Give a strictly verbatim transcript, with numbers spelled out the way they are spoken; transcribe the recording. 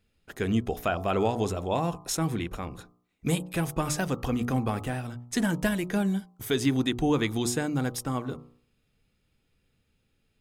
Reconnu pour faire valoir vos avoirs sans vous les prendre. Mais quand vous pensez à votre premier compte bancaire, tu sais, dans le temps à l'école, là, vous faisiez vos dépôts avec vos scènes dans la petite enveloppe.